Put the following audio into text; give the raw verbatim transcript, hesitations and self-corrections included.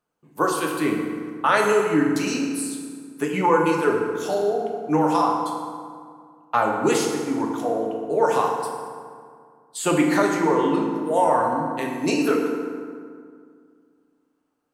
Verse fifteen, I know your deeds, that you are neither cold nor hot. I wish that you were cold or hot. So because you are lukewarm and neither